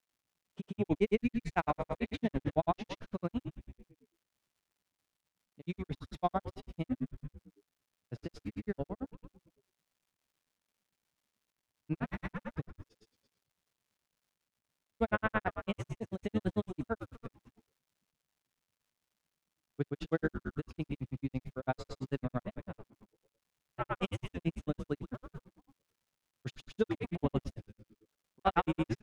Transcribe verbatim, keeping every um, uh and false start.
He will give you salvation and wash you clean. If you respond to him as your Lord, and that happens. You and I are instantly perfect, which is where this can be confusing for us living right now. Not instantly perfect. We're still able to love these